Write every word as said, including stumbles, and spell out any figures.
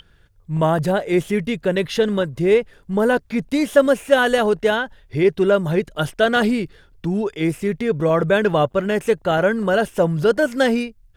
माझ्या ए.सी.टी. कनेक्शनमध्ये मला किती समस्या आल्या होत्या हे तुला माहीत असतानाही तू ए.सी.टी. ब्रॉडबँड वापरण्याचे कारण मला समजतच नाही.